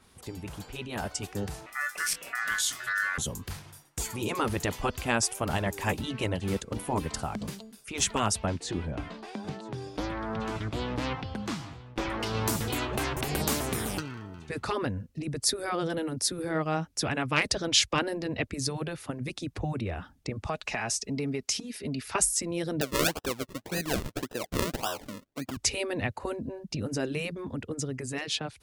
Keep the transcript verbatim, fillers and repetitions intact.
auf dem Wikipedia-Artikel Wie immer wird der Podcast von einer K I generiert und vorgetragen. Viel Spaß beim Zuhören. Willkommen, liebe Zuhörerinnen und Zuhörer, zu einer weiteren spannenden Episode von Wikipedia, dem Podcast, in dem wir tief in die faszinierende Welt der Wikipedia eintauchen und die Themen erkunden, die unser Leben und unsere Gesellschaft